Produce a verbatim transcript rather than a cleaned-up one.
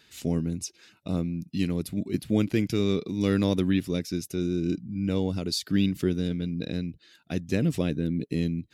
performance. Um, you know, it's it's one thing to learn all the reflexes, to know how to screen for them and and identify them in